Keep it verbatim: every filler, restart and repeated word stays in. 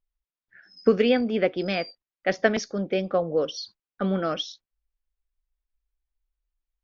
Podríem dir de Quimet que està més content que un gos, amb un os.